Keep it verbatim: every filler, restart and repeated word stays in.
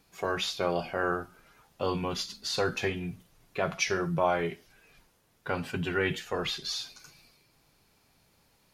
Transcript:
forestall her almost certain capture by Confederate forces.